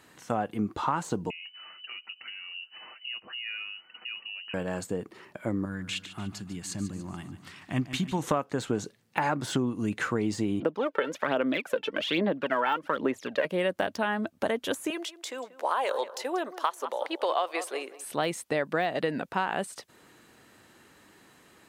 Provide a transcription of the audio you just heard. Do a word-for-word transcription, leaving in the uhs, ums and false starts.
thought impossible as it emerged onto the assembly line. And people thought this was absolutely crazy. The blueprints for how to make such a machine had been around for at least a decade at that time, but it just seemed too wild, too impossible. People obviously sliced their bread in the past.